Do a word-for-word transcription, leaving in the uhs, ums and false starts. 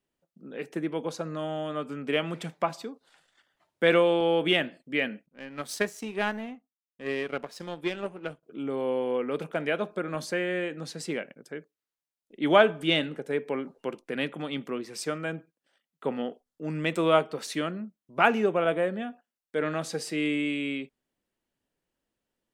este tipo de cosas no, no tendrían mucho espacio. Pero bien, bien. Eh, no sé si gane. Eh, repasemos bien los, los, los, los otros candidatos, pero no sé, no sé si gane. ¿Sí? Igual bien, ¿sí? por, por tener como improvisación, de, como un método de actuación válido para la academia, pero no sé si...